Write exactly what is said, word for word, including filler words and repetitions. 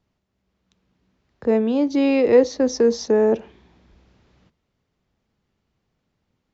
комедии ссср